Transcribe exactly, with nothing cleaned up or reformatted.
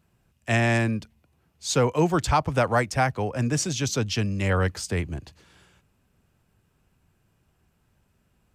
And so over top of that right tackle, and this is just a generic statement,